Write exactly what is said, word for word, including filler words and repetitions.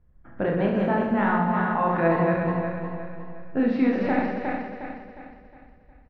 But it makes sense now. All good. Those shoes are